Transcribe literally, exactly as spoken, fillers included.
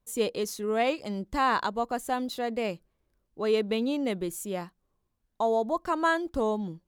sie Esurael nta a abɔkɔsɛm kyerɛ dɛ wɔyɛ benyin na besia. Ɔwɔ bo kama ntɔɔ mu.